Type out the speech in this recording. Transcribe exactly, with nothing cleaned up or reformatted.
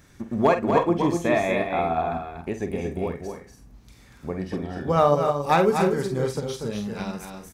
What What would you say uh, is a gay voice? What did you learn? Well, I would say there's no such thing as